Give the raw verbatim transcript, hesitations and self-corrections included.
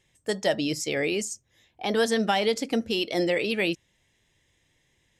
the W Series, and was invited to compete in their E-Race